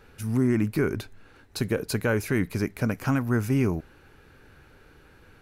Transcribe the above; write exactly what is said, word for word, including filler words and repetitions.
It's really good to get to go through because it kind of kind of reveal